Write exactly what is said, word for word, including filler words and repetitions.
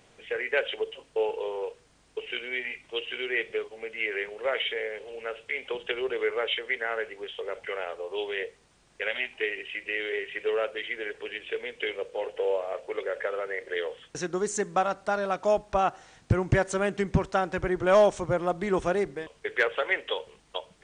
Sanità soprattutto eh, costituirebbe, come dire, un rush, una spinta ulteriore per il rush finale di questo campionato, dove chiaramente si, deve, si dovrà decidere il posizionamento in rapporto a quello che accadrà nei playoff. Se dovesse barattare la Coppa per un piazzamento importante per i playoff, per la B, lo farebbe? Il piazzamento